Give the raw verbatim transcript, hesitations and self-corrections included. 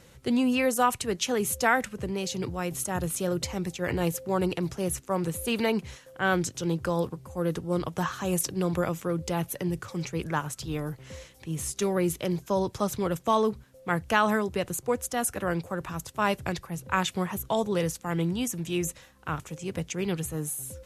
The new year is off to a chilly start with a nationwide status yellow temperature and ice warning in place from this evening, and Donegal recorded one of the highest number of road deaths in the country last year. These stories in full plus more to follow. Mark Gallagher will be at the sports desk at around quarter past five, and Chris Ashmore has all the latest farming news and views after the obituary notices.